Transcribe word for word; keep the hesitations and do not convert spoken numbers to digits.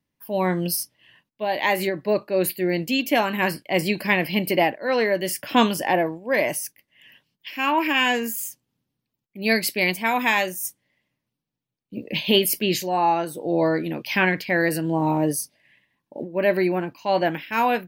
forms. But as your book goes through in detail and has, as you kind of hinted at earlier, this comes at a risk. How has, in your experience, how has hate speech laws or, you know, counterterrorism laws, whatever you want to call them, how have